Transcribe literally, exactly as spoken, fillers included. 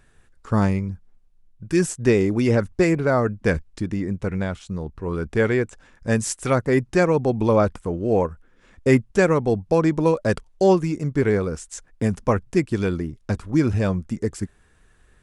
crying, "This day we have paid our debt to the international proletariat and struck a terrible blow at the war, a terrible body blow at all the imperialists, and particularly at Wilhelm the Executioner."